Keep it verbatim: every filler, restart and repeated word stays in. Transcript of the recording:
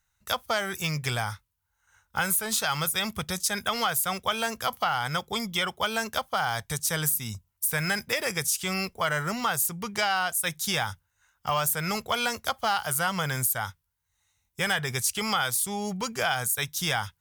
ƙafar Ingila. An san shi a matsayin fitaccen ɗan wasan ƙwallon ƙafa na ƙungiyar ƙwallon ƙafa ta Chelsea, sannan ɗaya daga cikin ƙwararrun masu buga tsakiya a wasannin ƙwallon ƙafa a zamaninsa. Yana daga cikin masu buga tsakiya